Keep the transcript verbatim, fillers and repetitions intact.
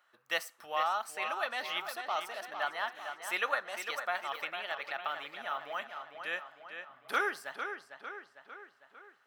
d'espoir. C'est l'O M S, j'ai vu ça passer la semaine dernière. C'est l'O M S qui espère en finir avec la pandémie en moins de deux ans.